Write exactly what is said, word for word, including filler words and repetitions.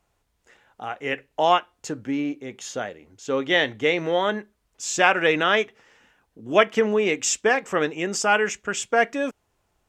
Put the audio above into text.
Uh, it ought to be exciting. So again, game one, Saturday night. What can we expect from an insider's perspective?